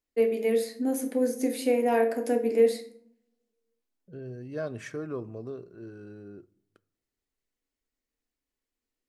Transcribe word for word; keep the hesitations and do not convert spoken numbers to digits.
verebilir? Nasıl pozitif şeyler katabilir? Ee, yani şöyle olmalı.